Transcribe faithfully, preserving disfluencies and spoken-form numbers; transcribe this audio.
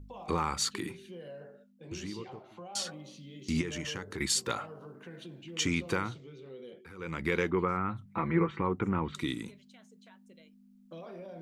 lásky. Životopis Ježiša Krista. Číta Helena Geregová a Miroslav Trnavský.